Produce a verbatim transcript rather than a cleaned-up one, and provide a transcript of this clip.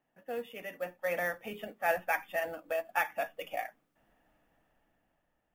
associated with greater patient satisfaction with access to care.